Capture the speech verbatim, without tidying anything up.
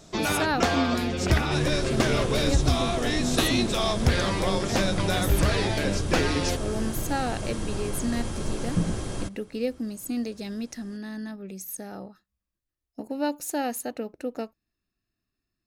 saa kumi saa ebbiri ezinaddirira eddukire ku misinde gya mita munaana buli ssaawa. Okuva ku ssaawa ssatu okutuuka